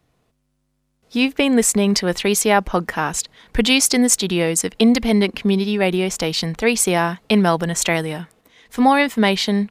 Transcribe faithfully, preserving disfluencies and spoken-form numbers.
You've been listening to a three C R podcast produced in the studios of independent community radio station three C R in Melbourne, Australia. For more information,